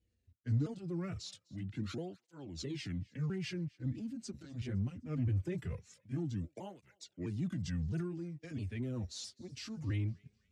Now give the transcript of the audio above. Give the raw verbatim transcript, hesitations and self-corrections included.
And they'll do the rest. Weed control, fertilization, aeration, and even some things you might not even think of. They'll do all of it, while you can do literally anything else. With TruGreen,